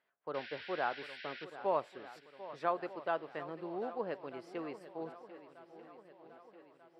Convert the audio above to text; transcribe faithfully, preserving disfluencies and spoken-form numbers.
Foram perfurados tantos poços. Já o deputado Fernando Hugo reconheceu o esforço